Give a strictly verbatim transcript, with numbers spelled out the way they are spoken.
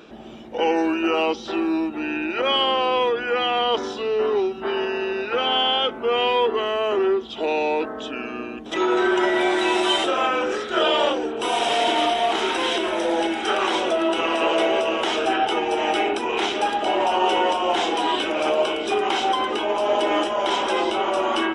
おやすみ、おやすみ。I know that it's hard to do. Let's go